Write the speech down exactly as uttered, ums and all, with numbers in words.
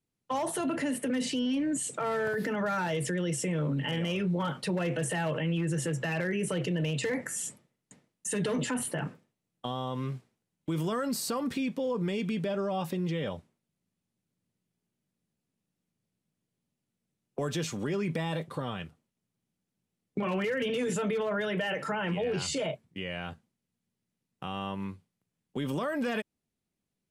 Also because the machines are going to rise really soon, and they want to wipe us out and use us as batteries like in the Matrix. So don't trust them. Um, we've learned some people may be better off in jail. Or just really bad at crime. Well, we already knew some people are really bad at crime. Yeah. Holy shit. Yeah. Um, we've learned that